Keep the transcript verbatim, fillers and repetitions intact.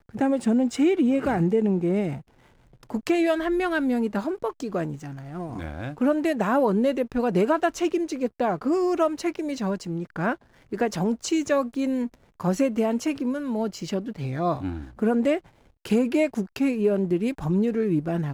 그다음에 저는 제일 이해가 안 되는 게 국회의원 한 명 한 명이 다 헌법기관이잖아요. 네. 그런데 나 원내대표가 내가 다 책임지겠다. 그럼 책임이 져집니까? 그러니까 정치적인 것에 대한 책임은 뭐 지셔도 돼요. 음. 그런데 개개 국회의원들이 법률을 위반하고